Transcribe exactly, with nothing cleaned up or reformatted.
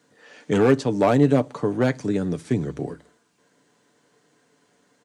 in order to line it up correctly on the fingerboard.